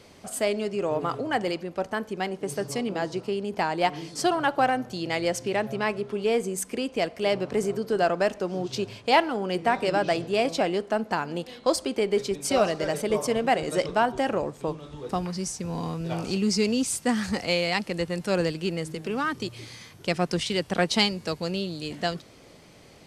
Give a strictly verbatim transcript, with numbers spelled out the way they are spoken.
Il Segno di Roma, una delle più importanti manifestazioni magiche in Italia. Sono una quarantina gli aspiranti maghi pugliesi iscritti al club presieduto da Roberto Muci e hanno un'età che va dai dieci agli ottanta anni. Ospite d'eccezione della selezione barese Walter Rolfo. Famosissimo illusionista e anche detentore del Guinness dei primati, che ha fatto uscire trecento conigli da un